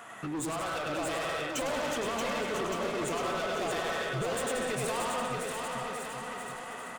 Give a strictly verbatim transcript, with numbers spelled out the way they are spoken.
गुजारा करता है, चौक चौराहे पे गुजारा करता है, दोस्तों के साथ